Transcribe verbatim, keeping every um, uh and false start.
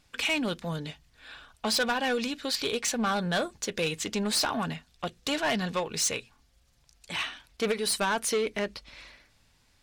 vulkanudbrudene. Og så var der jo lige pludselig ikke så meget mad tilbage til dinosaurerne, og det var en alvorlig sag. Ja, det vil jo svare til, at